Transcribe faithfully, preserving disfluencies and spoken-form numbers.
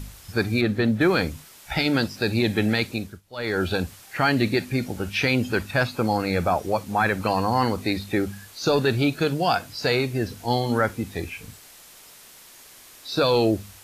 that he had been doing, payments that he had been making to players, and trying to get people to change their testimony about what might have gone on with these two so that he could what? Save his own reputation. So